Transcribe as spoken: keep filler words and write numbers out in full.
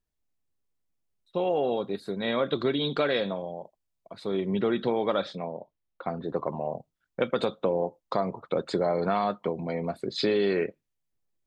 そうですね。割とグリーンカレーの、そういう緑唐辛子の感じとかも、やっぱちょっと韓国とは違うなと思いますし、